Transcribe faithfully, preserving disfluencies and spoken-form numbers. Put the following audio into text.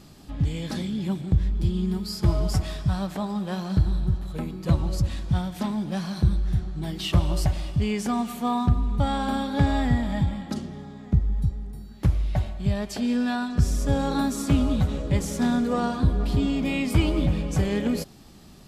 Des rayons d'innocence avant la prudence, avant la malchance, les enfants pareils. Y a-t-il un sort, un signe, est-ce un doigt qui désigne celle où